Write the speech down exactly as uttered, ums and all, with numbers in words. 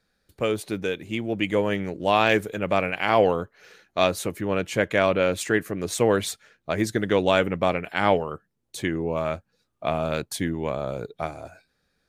posted that he will be going live in about an hour. Uh, so if you want to check out uh, Straight from the Source, uh, he's going to go live in about an hour to uh, uh, to uh, uh,